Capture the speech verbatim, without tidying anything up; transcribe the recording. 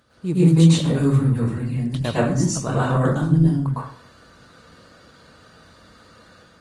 You've mentioned over and over again the cleverness of our unknown.